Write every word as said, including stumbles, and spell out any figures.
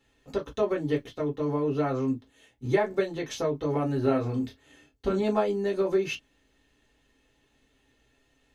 to kto będzie kształtował zarząd, jak będzie kształtowany zarząd, to nie ma innego wyjścia.